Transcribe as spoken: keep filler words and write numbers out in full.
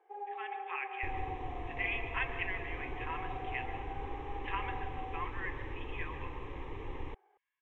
Climbing Podcast. Today, I'm interviewing Thomas Kemp. Thomas is the founder and C E O of